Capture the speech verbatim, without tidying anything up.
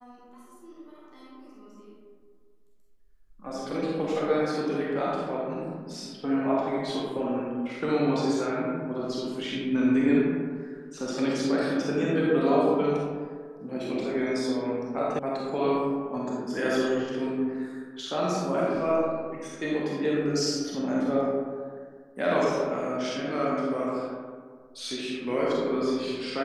Ähm, was ist denn überhaupt ein Gemüsesmoothie? Also kann ich pauschal gar nicht so direkt beantworten. Es ist bei mir immer abhängig so von Stimmung, muss ich sagen, oder zu verschiedenen Dingen. Das heißt, wenn ich zum Beispiel trainieren bin oder laufen bin, dann höre ich manchmal gerne so Hardcore und dann ist eher so Richtung Strand, wo einfach extrem motivierend ist, dass man einfach ja noch äh, schneller einfach sich läuft oder sich steigert.